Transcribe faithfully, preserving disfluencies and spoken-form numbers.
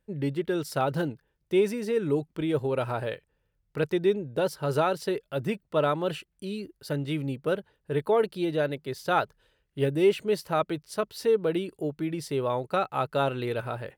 Digital साधन तेजी से लोकप्रिय हो रहा है, प्रतिदिन दस हजार से अधिक परामर्श ई संजीवनी पर रिकॉर्ड किए जाने के साथ यह देश में स्थापित सबसे बड़ी ओपीडी सेवाओं का आकार ले रहा है।